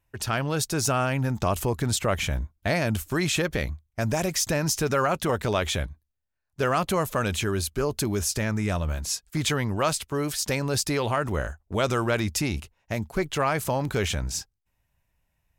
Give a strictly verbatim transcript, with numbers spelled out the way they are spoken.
For timeless design and thoughtful construction, and free shipping, and that extends to their outdoor collection. Their outdoor furniture is built to withstand the elements, featuring rust-proof stainless steel hardware, weather-ready teak, and quick-dry foam cushions.